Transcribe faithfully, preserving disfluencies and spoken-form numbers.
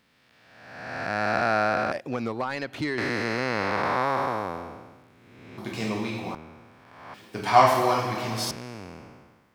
when the line appeared, became a weak one. The powerful one became a